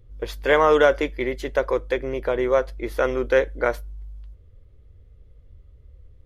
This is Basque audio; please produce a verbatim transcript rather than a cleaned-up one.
Extremaduratik iritsitako teknikari bat izan dute gazte.